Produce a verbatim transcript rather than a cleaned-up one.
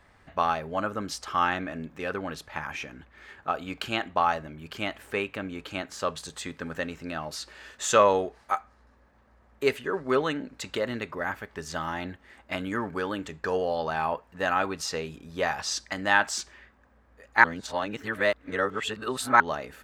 buy. One of them's time, and the other one is passion. Uh, you can't buy them. You can't fake them. You can't substitute them with anything else. So uh, if you're willing to get into graphic design and you're willing to go all out, then I would say yes. And that's life.